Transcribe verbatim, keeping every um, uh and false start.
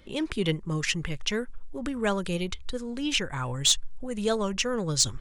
Impudent Motion Picture will be relegated to the leisure hours with yellow journalism.